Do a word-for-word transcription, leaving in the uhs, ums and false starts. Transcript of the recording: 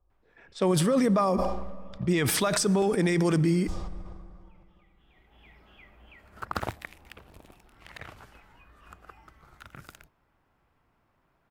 So it's really about being flexible and able to be